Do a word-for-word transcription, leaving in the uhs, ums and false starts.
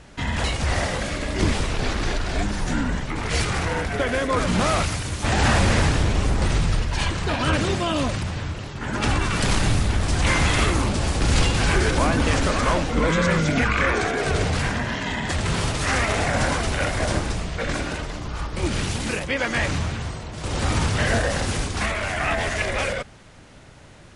¡Tenemos más! ¡Tomad humo! ¿Cuál de estos monstruos es el siguiente? ¡Revíveme!